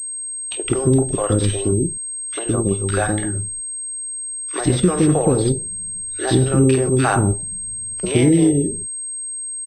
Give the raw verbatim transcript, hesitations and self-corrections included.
ki tung kupoto ceng me lobo Uganda. National Force, National Game Park ng'ere